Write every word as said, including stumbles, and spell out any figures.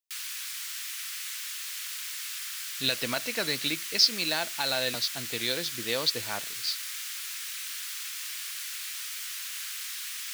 La temática del clic es similar a la de los anteriores videos de Harris.